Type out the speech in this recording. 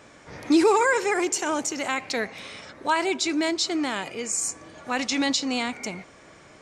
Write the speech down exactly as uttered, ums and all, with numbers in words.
You are a very talented actor. Why did you mention that? Is why did you mention the acting?